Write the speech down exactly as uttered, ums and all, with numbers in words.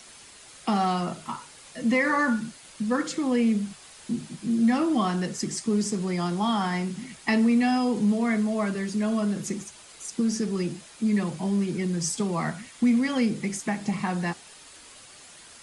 uh, there are virtually no one that's exclusively online, and we know more and more there's no one that's ex- exclusively, you know, only in the store. We really expect to have that